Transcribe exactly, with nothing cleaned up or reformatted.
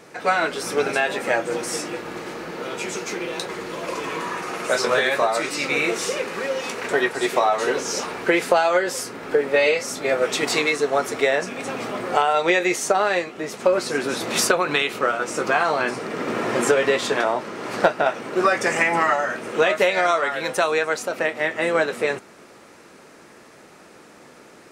Why not just where the magic happens? That's like the two T Vs. Pretty pretty flowers. Pretty flowers, pretty vase. We have our two T Vs and once again. Uh, we have these signs, these posters, which someone made for us, of Alan and Zoe Deschanel. We like to hang our art. We like to hang our artwork. You can tell we have our stuff anywhere the fans.